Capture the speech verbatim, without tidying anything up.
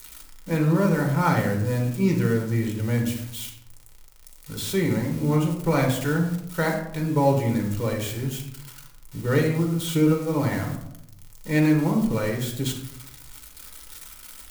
and rather higher than either of these dimensions. The ceiling was of plaster, cracked and bulging in places, gray with the soot of the lamp, and in one place dis